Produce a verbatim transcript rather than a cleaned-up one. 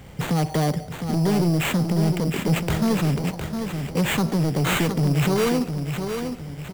The fact that reading is something that is pleasant, is something that they sit and enjoy.